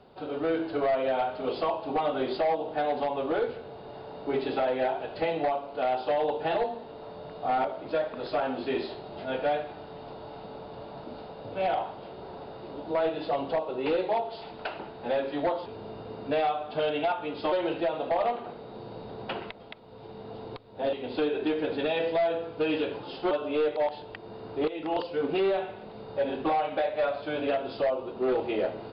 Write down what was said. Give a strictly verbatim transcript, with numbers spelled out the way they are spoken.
To the roof, to a uh, to a to one of these solar panels on the roof, which is a, uh, a ten watt uh, solar panel, uh, exactly the same as this. Okay. Now, lay this on top of the airbox, and if you watch, now turning up inside, streamers down the bottom. As you can see the difference in airflow. These are through the airbox. The air draws through here and is blowing back out through the underside of the grill here.